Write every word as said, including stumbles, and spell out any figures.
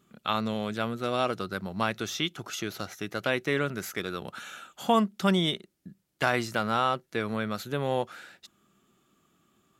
あのジャム・ザ・ワールドでも毎年特集させていただいているんですけれども、本当に大事だなって思います。でも